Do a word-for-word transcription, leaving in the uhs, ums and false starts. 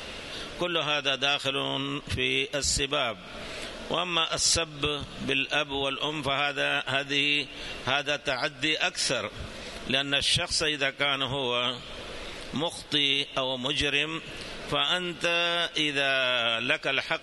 كل هذا داخل في السباب. وأما السب بالأب والأم فهذا هذه هذا تعدي أكثر، لأن الشخص إذا كان هو مخطئ أو مجرم فأنت إذا لك الحق